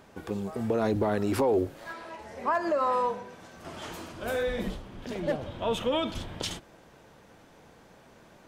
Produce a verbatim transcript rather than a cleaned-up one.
op een onbereikbaar niveau. Hallo! Hey! Alles goed?